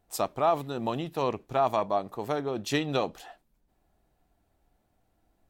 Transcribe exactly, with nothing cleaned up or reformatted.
Caprawny monitor prawa bankowego. Dzień dobry.